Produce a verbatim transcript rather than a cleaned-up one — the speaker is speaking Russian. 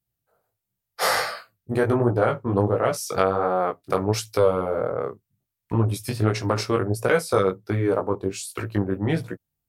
Я думаю, да, много раз, а, потому что, ну, действительно очень большой уровень стресса. Ты работаешь с другими людьми, с другими